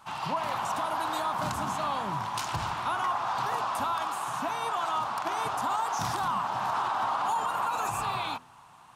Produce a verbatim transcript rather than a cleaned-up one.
Graves got it in the offensive zone. And a big-time save on a big-time shot.